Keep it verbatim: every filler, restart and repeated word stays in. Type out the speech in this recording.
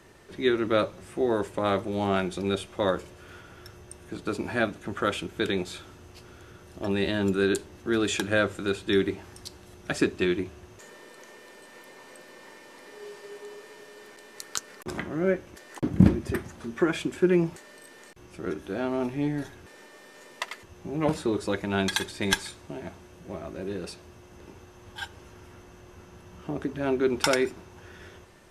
to give it about four or five winds on this part, because it doesn't have the compression fittings on the end that it really should have for this duty. I said duty. Alright, let me take the compression fitting, throw it down on here. It also looks like a nine sixteenths. Oh, yeah. Wow, that is. Honk it down good and tight.